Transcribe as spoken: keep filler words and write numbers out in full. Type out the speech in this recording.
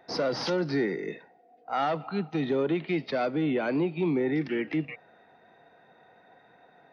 ससुर जी, आपकी तिजोरी की चाबी यानी कि मेरी बेटी